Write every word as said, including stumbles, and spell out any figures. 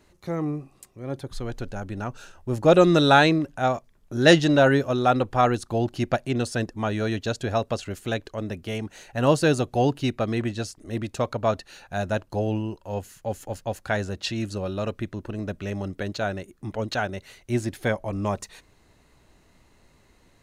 Um, we're going to talk Soweto derby now. We've got on the line uh, legendary Orlando Pirates goalkeeper Innocent Mayoyo, just to help us reflect on the game, and also as a goalkeeper, maybe just maybe talk about uh, that goal of, of, of, of Kaizer Chiefs, or a lot of people putting the blame on Mponchane. Is it fair or not?